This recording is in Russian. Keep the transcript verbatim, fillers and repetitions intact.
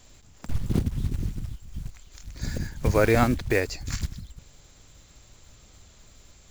вариант пять